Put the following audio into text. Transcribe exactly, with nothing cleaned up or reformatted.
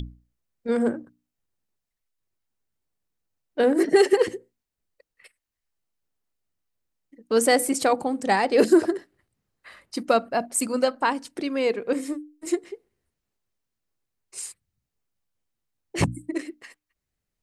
Uhum. Você assiste ao contrário? Tipo, a, a segunda parte primeiro.